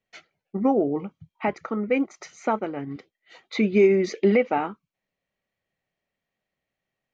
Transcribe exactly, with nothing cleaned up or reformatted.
Rawle had convinced Sutherland to use liver